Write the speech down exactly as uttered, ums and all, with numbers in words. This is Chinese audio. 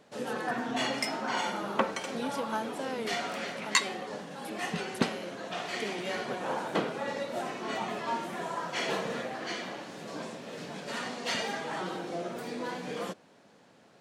你喜欢在看电影，就是在电影院或者？